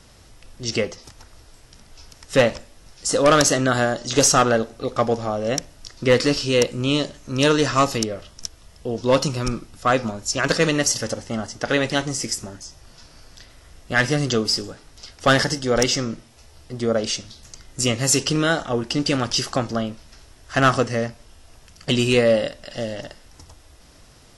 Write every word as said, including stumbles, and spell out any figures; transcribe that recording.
ايش قد. ف ورا ما سالناها ايش قد صار للقبض هذا، قالت لك هي nearly half a year وبلوتينج هم five months، يعني تقريبا نفس الفتره اثنيناتهم، تقريبا اثنيناتهم six months، يعني اثنيناتهم جو سوا. فانا اخذت الديوريشن الديوريشن زين. هسه كلمه او الكلمتين مال تشيف كومبلين خلينا ناخذها اللي هي